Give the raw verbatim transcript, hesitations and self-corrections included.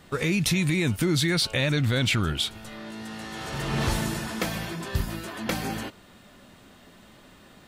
for A T V enthusiasts and adventurers.